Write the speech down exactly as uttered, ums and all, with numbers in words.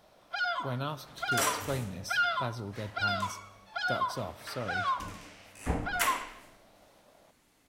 When asked to explain this, Basil deadpans, "Ducks off, sorry."